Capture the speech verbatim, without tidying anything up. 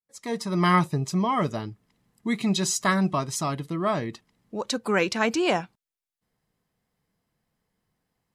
Let's go to the marathon tomorrow then. We can just stand by the side of the road. What a great idea!